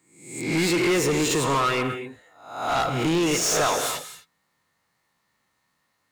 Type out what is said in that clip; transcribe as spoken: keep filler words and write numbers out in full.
music is, in Nietzsche's mind, uh, being itself.